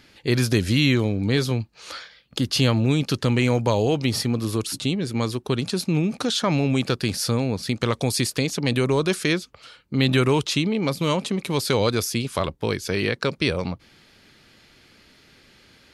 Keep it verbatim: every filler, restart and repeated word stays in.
eles deviam, mesmo que tinha muito também oba-oba em cima dos outros times, mas o Corinthians nunca chamou muita atenção, assim, pela consistência, melhorou a defesa, melhorou o time, mas não é um time que você olha assim e fala, pô, isso aí é campeão, mano.